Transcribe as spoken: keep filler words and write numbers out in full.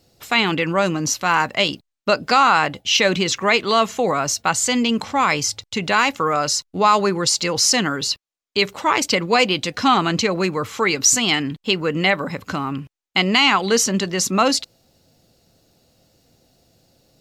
found in Romans five eight. But God showed His great love for us by sending Christ to die for us while we were still sinners. If Christ had waited to come until we were free of sin, He would never have come. And now listen to this most